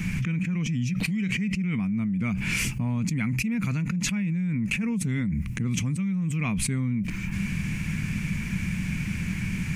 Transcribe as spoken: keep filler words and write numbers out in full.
그는 캐롯이 이십구 일에 케이티를 만납니다. 어, 지금 양 팀의 가장 큰 차이는 캐롯은 그래도 전성현 선수를 앞세운